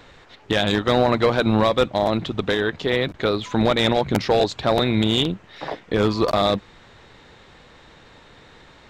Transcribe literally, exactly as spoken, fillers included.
Yeah, you're going to want to go ahead and rub it onto the barricade, because from what Animal Control is telling me is uh,